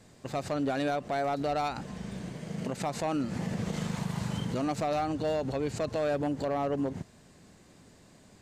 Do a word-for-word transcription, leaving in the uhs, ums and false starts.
प्रशासन जाना पाइबा द्वारा प्रशासन जनसाधारण को भविष्य एवं कोरोना